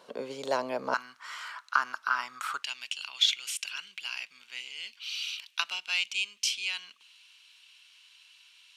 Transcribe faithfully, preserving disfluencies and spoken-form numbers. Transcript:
wie lange man an einem Futtermittelausschluss dranbleiben will. Aber bei den Tieren,